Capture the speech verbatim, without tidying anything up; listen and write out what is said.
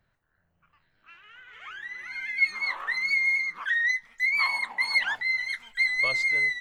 Bustin'